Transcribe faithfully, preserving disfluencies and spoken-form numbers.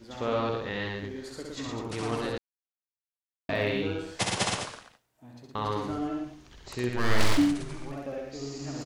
world, and he wanted a um to